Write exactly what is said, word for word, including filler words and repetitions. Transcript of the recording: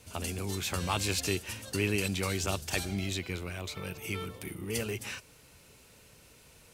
And he knows Her Majesty really enjoys that type of music as well, so it, he would be really